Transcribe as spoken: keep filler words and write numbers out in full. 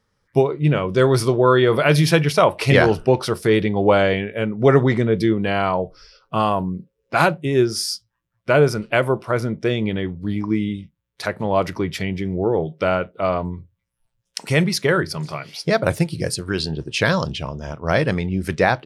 But, you know, there was the worry of, as you said yourself, Kindle's yeah. books are fading away. And what are we going to do now? Um, that is that is an ever-present thing in a really technologically changing world that um, can be scary sometimes. Yeah, but I think you guys have risen to the challenge on that, right? I mean, you've adapted